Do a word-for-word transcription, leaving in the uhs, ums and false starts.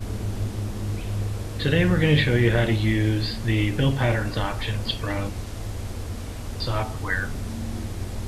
Today we're going to show you how to use the Build Patterns options from software